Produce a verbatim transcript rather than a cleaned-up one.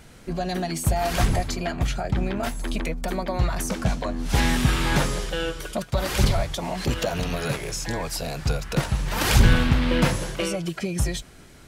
Nem Melissa elvette a csillamos hajdumimat, kitéptem magam a mászókából. Ott van itt egy hajcsomó. Titánum az egész, nyolc helyen törte. Az egyik végzős